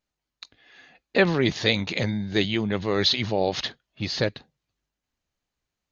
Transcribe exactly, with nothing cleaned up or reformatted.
"Everything in the universe evolved," he said.